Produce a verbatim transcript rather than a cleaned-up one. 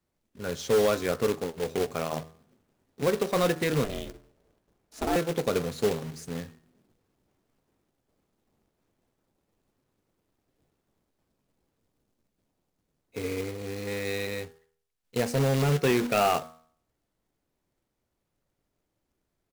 小アジア、トルコの方から割と離れているのに、サラエボとかでもそうなんですね。へえ。いや、その、なんというか、